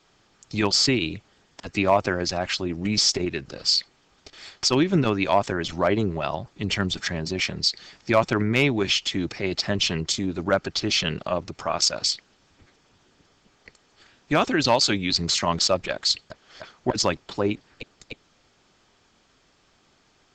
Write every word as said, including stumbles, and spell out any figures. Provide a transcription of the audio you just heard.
you'll see that the author has actually restated this. So even though the author is writing well in terms of transitions, the author may wish to pay attention to the repetition of the process. The author is also using strong subjects. Words like plate,